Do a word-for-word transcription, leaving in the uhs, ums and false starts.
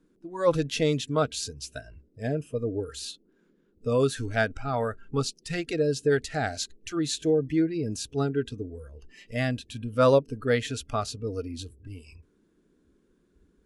The world had changed much since then, and for the worse. Those who had power must take it as their task to restore beauty and splendor to the world, and to develop the gracious possibilities of being.